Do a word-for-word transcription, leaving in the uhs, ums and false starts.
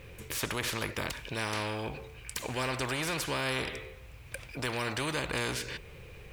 situation like that. Now, one of the reasons why they want to do that is